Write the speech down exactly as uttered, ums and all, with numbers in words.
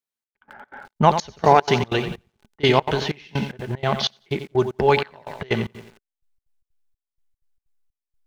Not surprisingly, the opposition had announced it would boycott them.